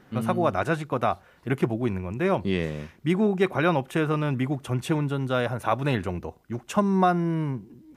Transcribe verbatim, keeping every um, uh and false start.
음. 사고가 낮아질 거다 이렇게 보고 있는 건데요. 예. 미국의 관련 업체에서는 미국 전체 운전자의 한 사분의 일 정도, 육천만